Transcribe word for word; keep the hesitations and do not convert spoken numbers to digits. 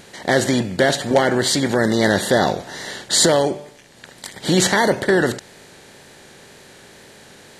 as the best wide receiver in the N F L. So he's had a period of